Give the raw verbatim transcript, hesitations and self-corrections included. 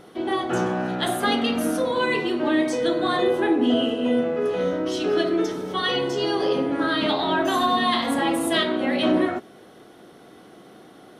That a psychic swore you weren't the one for me. She couldn't find you in my aura as I sat there in her